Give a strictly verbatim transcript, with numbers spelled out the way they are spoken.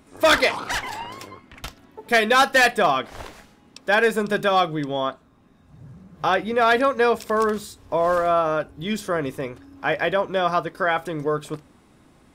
Fuck it! Okay, not that dog. That isn't the dog we want. Uh, you know, I don't know if furs are, uh, used for anything. I, I don't know how the crafting works with